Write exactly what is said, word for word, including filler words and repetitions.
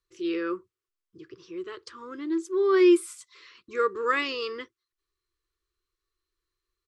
you. You can hear that tone in his voice. Your brain